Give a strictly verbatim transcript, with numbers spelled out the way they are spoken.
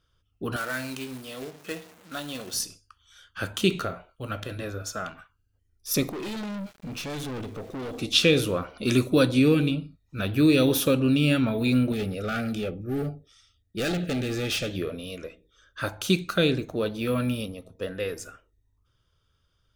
Una rangi nyeupe na nyeusi. Hakika unapendeza sana. Siku ile mchezo ulipokuwa ukichezwa, ilikuwa jioni, na juu ya uso wa dunia mawingu yenye rangi ya bluu yalipendezesha jioni ile. Hakika ilikuwa jioni yenye kupendeza.